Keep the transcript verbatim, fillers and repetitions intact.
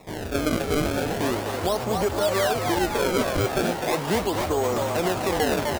Once we get that right, a Google store, and then some more.